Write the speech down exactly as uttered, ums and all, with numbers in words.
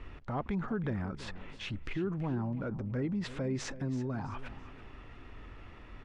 Stopping her dance, she peered round at the baby's face and laughed.